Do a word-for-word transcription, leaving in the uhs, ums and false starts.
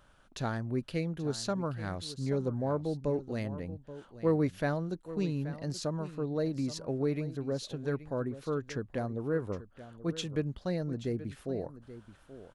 time we came to a summer house near the marble boat landing, where we found the Queen and some of her ladies awaiting the rest of their party for a trip down the river, which had been planned the day before.